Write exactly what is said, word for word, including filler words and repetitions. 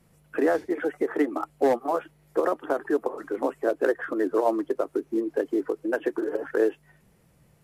Χρειάζεται ίσως και χρήμα. Όμως, τώρα που θα έρθει ο πολιτισμός και θα τρέξουν οι δρόμοι και τα αυτοκίνητα και οι φωτεινές εκπαιδευτές